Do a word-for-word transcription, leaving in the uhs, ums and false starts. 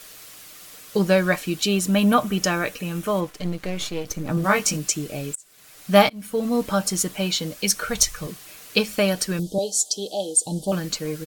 Although refugees may not be directly involved in negotiating and writing T As, their informal participation is critical if they are to embrace T As and voluntary